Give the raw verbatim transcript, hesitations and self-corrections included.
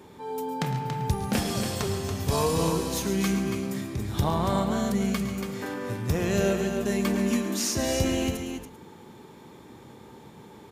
Poetry and harmony and everything you say.